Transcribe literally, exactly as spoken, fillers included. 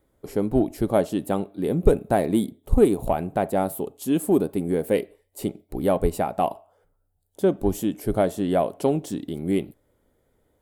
宣布区块市将连本带利退还大家所支付的订阅费，请不要被吓到。这不是区块市要终止营运。